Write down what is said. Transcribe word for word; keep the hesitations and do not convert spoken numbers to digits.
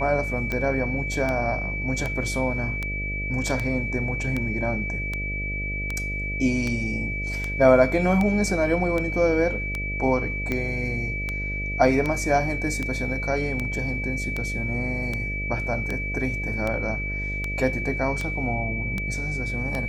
de la frontera había mucha, muchas personas, mucha gente, muchos inmigrantes. Y la verdad que no es un escenario muy bonito de ver, porque hay demasiada gente en situación de calle y mucha gente en situaciones bastante tristes, la verdad, que a ti te causa como esa sensación en el